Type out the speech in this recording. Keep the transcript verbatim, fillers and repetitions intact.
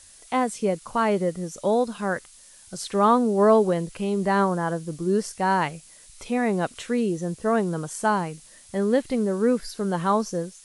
As he had quieted his old heart, a strong whirlwind came down out of the blue sky, tearing up trees and throwing them aside, and lifting the roofs from the houses.